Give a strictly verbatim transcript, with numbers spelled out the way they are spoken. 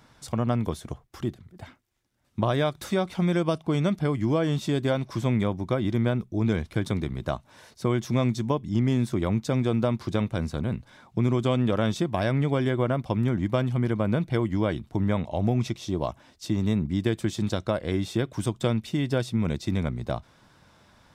선언한 것으로 풀이됩니다. 마약 투약 혐의를 받고 있는 배우 유아인 씨에 대한 구속 여부가 이르면 오늘 결정됩니다. 서울중앙지법 이민수 영장전담 부장판사는 오늘 오전 열한 시 마약류 관리에 관한 법률 위반 혐의를 받는 배우 유아인, 본명 엄홍식 씨와 지인인 미대 출신 작가 A 씨의 구속 전 피의자 신문을 진행합니다.